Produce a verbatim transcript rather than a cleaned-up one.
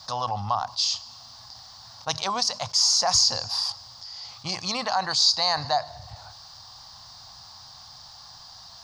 a little much. Like, it was excessive. You, you need to understand that